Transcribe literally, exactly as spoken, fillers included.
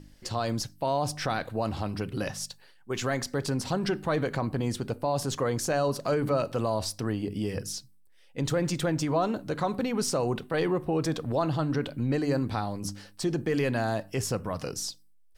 Times Fast Track one hundred list, which ranks Britain's one hundred private companies with the fastest growing sales over the last three years. In twenty twenty-one, the company was sold for a reported one hundred million pounds to the billionaire Issa Brothers.